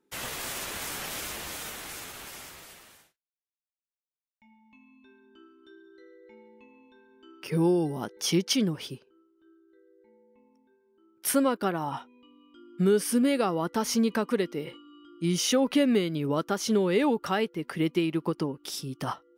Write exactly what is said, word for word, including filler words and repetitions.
今日は父の日。妻から娘が私に隠れて一生懸命に私の絵を描いてくれていることを聞いた。